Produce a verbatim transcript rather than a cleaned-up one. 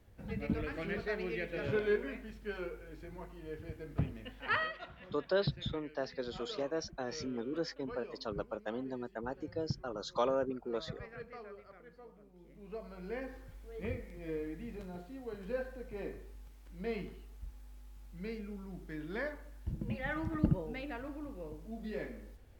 Vous le connaissez, vous y êtes... Je l'ai lu puisque c'est moi qui l'ai fait imprimer. Totes són tasques associades a assignatures que imparteix el Departament de Matemàtiques a l'Escola de Vinculació. Après ça, vous hommes lèvent et disent ainsi ou un geste que mei, mei loulou per l'air, mei la loulou, mei la loulou, ou bien